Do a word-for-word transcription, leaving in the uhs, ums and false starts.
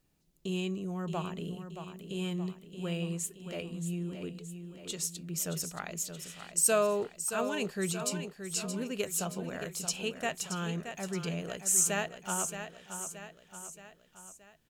in your body in, your body, in body, ways in that you would just be so surprised. So, so, so I want to encourage you to, to, to really get self-aware, to take that time every day, like set up, set up